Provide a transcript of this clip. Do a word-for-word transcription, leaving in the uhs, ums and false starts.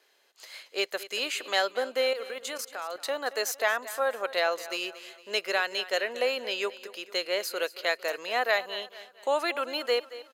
ਇਹ ਤਫਤੀਸ਼ ਮੈਲਬਨ ਦੇ ਰਿਜਸ ਕਾਰਲਟਨ ਅਤੇ ਸਟੈਮਫਰਡ ਹੋਟਲਸ ਦੀ ਨਿਗਰਾਨੀ ਕਰਨ ਲਈ ਨਿਯੁਕਤ ਕੀਤੇ ਗਏ ਸੁਰੱਖਿਆ ਕਰਮੀਆਂ ਰਾਹੀਂ ਕੋਵਿਡ ਉੱਨੀ ਦੇ